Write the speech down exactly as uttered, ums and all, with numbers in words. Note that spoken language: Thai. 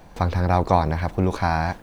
ฟังทางเราก่อนนะครับคุณลูกค้า